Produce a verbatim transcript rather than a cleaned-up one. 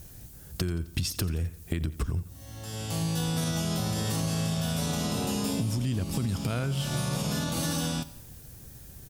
de pistolets et de plomb. On vous lit la première page.